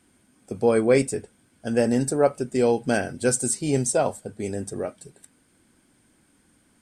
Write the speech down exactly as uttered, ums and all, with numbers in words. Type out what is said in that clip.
The boy waited, and then interrupted the old man, just as he himself had been interrupted.